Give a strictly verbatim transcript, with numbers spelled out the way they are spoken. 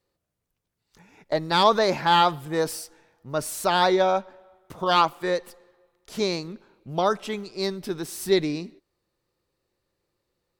And now they have this Messiah, prophet, king marching into the city.